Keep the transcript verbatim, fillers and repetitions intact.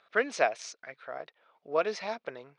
"Princess," I cried, "what is happening?"